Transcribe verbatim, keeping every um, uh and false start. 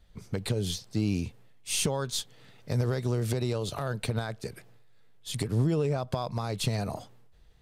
because the shorts and the regular videos aren't connected. So you could really help out my channel.